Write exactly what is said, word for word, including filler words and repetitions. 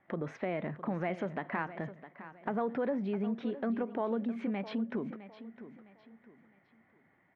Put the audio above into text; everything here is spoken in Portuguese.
Podosfera, Conversas da Cata. As autoras dizem que antropólogo se mete em tudo.